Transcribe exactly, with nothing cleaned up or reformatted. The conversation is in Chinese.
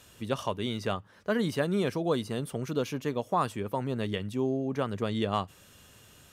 比较好的印象。但是以前你也说过，以前从事的是这个化学方面的研究这样的专业啊。